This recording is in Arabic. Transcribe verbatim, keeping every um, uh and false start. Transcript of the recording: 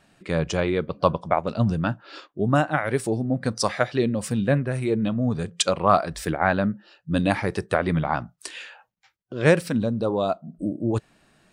جاية بتطبق بعض الأنظمة وما أعرف، وهم ممكن تصحح لي أنه فنلندا هي النموذج الرائد في العالم من ناحية التعليم العام. غير فنلندا و... و...